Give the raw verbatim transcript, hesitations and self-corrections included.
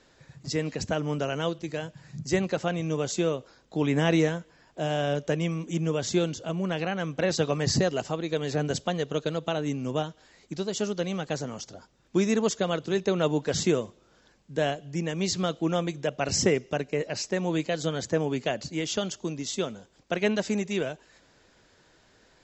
gent que està al món de la nàutica, gent que fan innovació culinària, eh, tenim innovacions amb una gran empresa com és Seat, la fàbrica més gran d'Espanya, però que no para d'innovar, i tot això ho tenim a casa nostra. Vull dir-vos que Martorell té una vocació de dinamisme econòmic de per se, perquè estem ubicats on estem ubicats, i això ens condiciona, perquè en definitiva